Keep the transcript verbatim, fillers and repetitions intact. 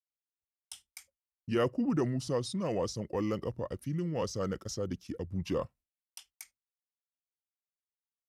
Yakubu da Musa suna wasan ƙwallon ƙafa a filin wasa na ƙasa da ke Abuja.